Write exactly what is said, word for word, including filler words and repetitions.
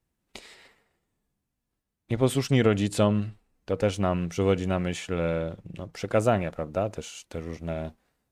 Nieposłuszni rodzicom, to też nam przywodzi na myśl no, przekazania, prawda? Też te różne